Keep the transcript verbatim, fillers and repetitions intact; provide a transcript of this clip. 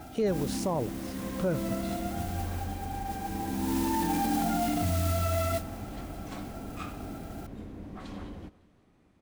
Here was solace, purpose.